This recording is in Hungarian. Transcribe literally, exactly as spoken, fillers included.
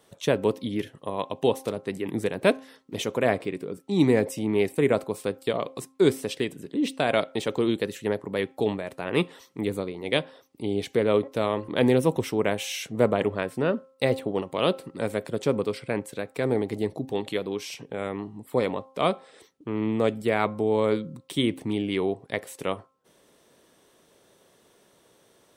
A chatbot ír a, a poszt alatt egy ilyen üzenetet, és akkor elkéri tőle az e-mail címét, feliratkoztatja az összes létező listára, és akkor őket is ugye megpróbáljuk konvertálni, ugye ez a lényege. És például itt a, ennél az okosórás webáruháznál egy hónap alatt ezekkel a chatbotos rendszerekkel, meg még egy ilyen kuponkiadós um, folyamattal nagyjából két millió extra